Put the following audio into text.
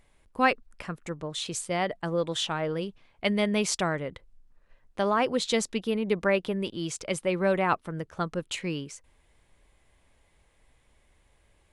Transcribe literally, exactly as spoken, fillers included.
"Quite comfortable," she said, a little shyly, and then they started. The light was just beginning to break in the east as they rode out from the clump of trees.